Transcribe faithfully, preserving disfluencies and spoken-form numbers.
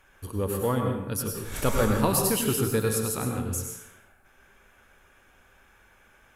darüber freuen. Also ich glaube, bei einer Haustierschüssel wäre das was anderes.